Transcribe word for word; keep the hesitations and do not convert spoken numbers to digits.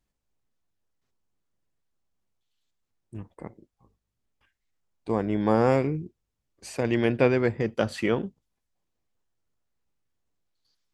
No, carne. ¿Tu animal se alimenta de vegetación?